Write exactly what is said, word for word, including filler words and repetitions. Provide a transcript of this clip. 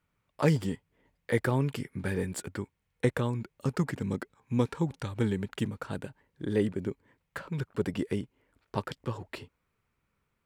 ꯑꯩꯒꯤ ꯑꯦꯀꯥꯎꯟꯠꯀꯤ ꯕꯦꯂꯦꯟꯁ ꯑꯗꯨ ꯑꯦꯀꯥꯎꯟꯠ ꯑꯗꯨꯒꯤꯗꯃꯛ ꯃꯊꯧ ꯇꯥꯕ ꯂꯤꯃꯤꯠꯀꯤ ꯃꯈꯥꯗ ꯂꯩꯕꯗꯨ ꯈꯪꯂꯛꯄꯗꯒꯤ ꯑꯩ ꯄꯥꯈꯠꯄ ꯍꯧꯈꯤ꯫